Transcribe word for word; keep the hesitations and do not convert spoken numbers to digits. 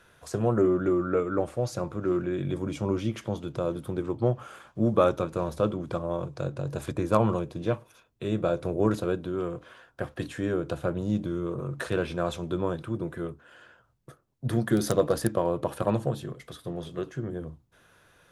Forcément, le, le- le- l'enfance, c'est un peu le- l'é- l'évolution logique, je pense, de, ta, de ton développement, où bah, tu as, un stade où tu as, fait tes armes, j'ai envie de te dire, et bah, ton rôle, ça va être de euh, perpétuer euh, ta famille, de euh, créer la génération de demain et tout. Donc, euh, donc euh, ça va passer par, par faire un enfant aussi. Ouais. Je sais pas ce que tu en penses là-dessus, mais... euh,